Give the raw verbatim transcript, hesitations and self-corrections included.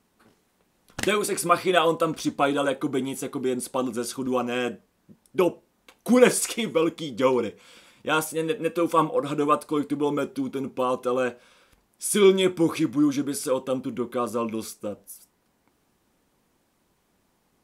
Deus Ex Machina, on tam připajdal jakoby nic, jakoby jen spadl ze schodu a ne do kurevský velký děury. Já si netoufám odhadovat, kolik tu bylo metů ten pád, ale silně pochybuju, že by se odtamtud dokázal dostat.